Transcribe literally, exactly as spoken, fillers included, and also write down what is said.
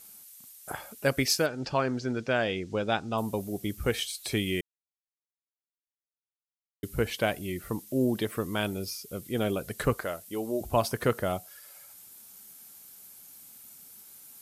there'll be certain times in the day where that number will be pushed to you, pushed at you from all different manners of, you know, like the cooker. You'll walk past the cooker